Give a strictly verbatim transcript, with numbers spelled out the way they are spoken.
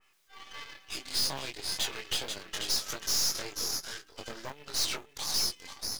He decided to return to his friend's stable for the longest route possible.